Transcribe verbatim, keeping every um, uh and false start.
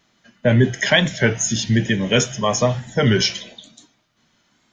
Damit kein Fett sich mit dem Restwasser vermischt.